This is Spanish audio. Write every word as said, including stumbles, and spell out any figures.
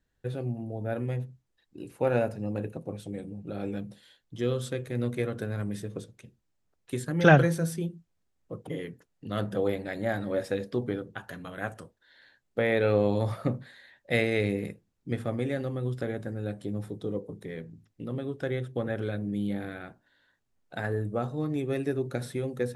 Eso es mudarme fuera de Latinoamérica por eso mismo, la verdad. Yo sé que no quiero tener a mis hijos aquí. Quizá mi Claro, empresa sí, porque no te voy a engañar, no voy a ser estúpido, acá es más barato. Pero eh, mi familia no me gustaría tenerla aquí en un futuro porque no me gustaría exponerla ni a, al bajo nivel de educación que